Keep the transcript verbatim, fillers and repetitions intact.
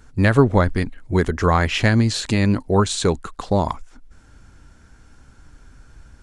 Never wipe it with a dry chamois skin or silk cloth.